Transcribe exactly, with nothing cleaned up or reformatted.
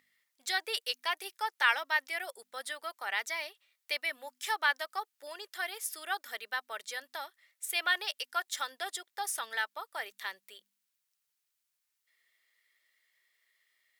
ଯଦି ଏକାଧିକ ତାଳବାଦ୍ୟର ଉପଯୋଗ କରାଯାଏ, ତେବେ ମୁଖ୍ୟ ବାଦକ ପୁଣି ଥରେ ସୁର ଧରିବା ପର୍ଯ୍ୟନ୍ତ ସେମାନେ ଏକ ଛନ୍ଦଯୁକ୍ତ ସଂଳାପ କରିଥାନ୍ତି ।